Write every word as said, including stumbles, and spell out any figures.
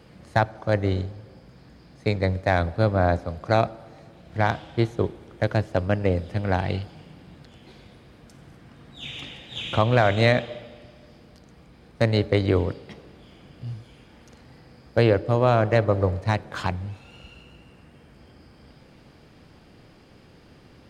ทรัพย์ก็ดีสิ่งต่างๆเพื่อมาสงเคราะห์พระภิกษุและก็สามเณรทั้งหลายของเหล่านี้จะมีประโยชน์ประโยชน์เพราะว่าได้บำรุงธาตุขันธ์